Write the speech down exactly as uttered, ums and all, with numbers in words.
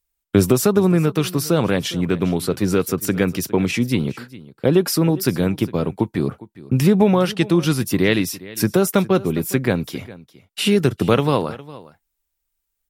Раздосадованный на то, что сам раньше не додумался отвязаться от цыганки с помощью денег, Олег сунул цыганке пару купюр. Две бумажки тут же затерялись в цветастом подоле цыганки. Щедр ты, Борвала.